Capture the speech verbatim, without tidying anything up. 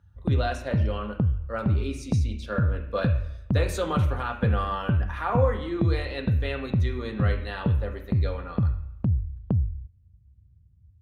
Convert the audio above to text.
We last had you on around the A C C tournament, but thanks so much for hopping on. How are you and the family doing right now with everything going on?